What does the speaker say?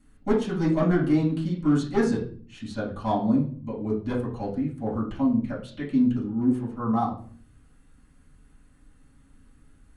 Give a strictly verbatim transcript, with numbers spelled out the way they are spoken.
"Which of the under gamekeepers is it?" she said calmly, but with difficulty, for her tongue kept sticking to the roof of her mouth.